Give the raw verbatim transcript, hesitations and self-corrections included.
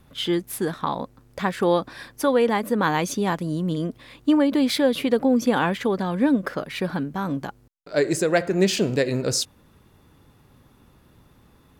之自豪。他说，作为来自马来西亚的移民，因为对社区的贡献而受到认可是很棒的。Uh, it's a recognition that in a